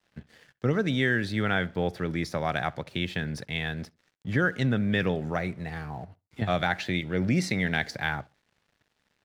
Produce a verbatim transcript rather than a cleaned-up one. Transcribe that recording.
But over the years, you and I have both released a lot of applications, and you're in the middle right now yeah. of actually releasing your next app.